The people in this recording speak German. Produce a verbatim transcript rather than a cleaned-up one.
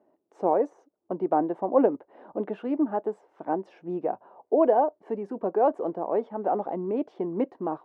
Zeus und die Bande vom Olymp. Und geschrieben hat es Franz Schwieger. Oder für die Supergirls unter euch haben wir auch noch ein Mädchen-Mitmach